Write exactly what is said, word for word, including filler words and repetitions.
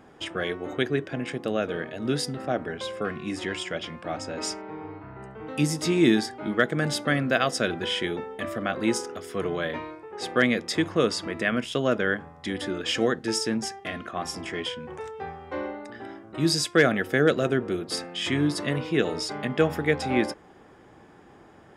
Spray will quickly penetrate the leather and loosen the fibers for an easier stretching process. Easy to use, we recommend spraying the outside of the shoe and from at least a foot away. Spraying it too close may damage the leather due to the short distance and concentration. Use the spray on your favorite leather boots, shoes, and heels, and don't forget to use